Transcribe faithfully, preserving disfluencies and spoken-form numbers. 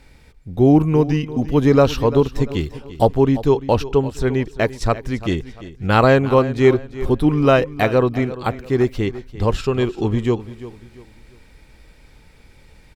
গৌরনদী উপজেলা সদর থেকে অপহৃত অষ্টম শ্রেণির এক ছাত্রীকে নারায়ণগঞ্জের ফতুল্লায় এগারো দিন আটকে রেখে ধর্ষণের অভিযোগ